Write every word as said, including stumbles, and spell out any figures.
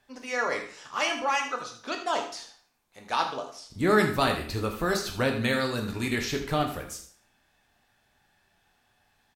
to the air raid. I am Brian Griffiths. Good night, and God bless. You're invited to the first Red Maryland Leadership Conference.